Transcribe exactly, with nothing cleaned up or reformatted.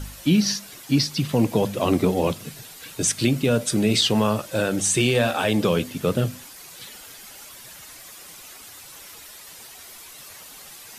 ist, ist sie von Gott angeordnet. Das klingt ja zunächst schon mal ähm, sehr eindeutig, oder?